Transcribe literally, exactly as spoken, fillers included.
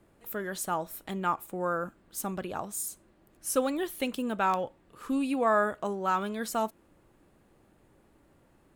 for yourself and not for somebody else. So when you're thinking about who you are allowing yourself